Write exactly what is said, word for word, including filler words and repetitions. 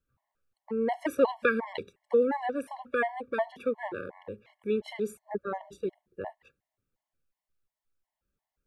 Nefes alıp vermek. Doğru nefes alıp vermek bence çok önemli. Gün içerisinde de aynı şekilde.